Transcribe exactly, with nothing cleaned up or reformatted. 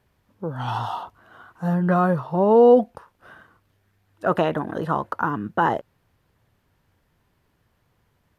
And I Hulk. Okay, I don't really Hulk, um, but